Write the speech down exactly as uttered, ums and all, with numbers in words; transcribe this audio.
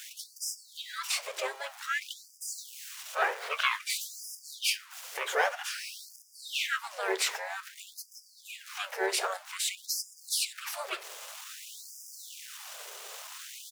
Have a gambling party. What? Okay. Thanks for having us. You have a large group. Thinkers on fishing. Before we